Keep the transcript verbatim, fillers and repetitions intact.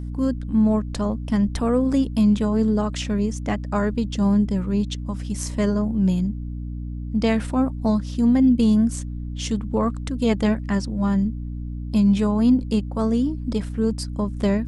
good mortal can thoroughly enjoy luxuries that are beyond the reach of his fellow men. Therefore, all human beings should work together as one, enjoying equally the fruits of their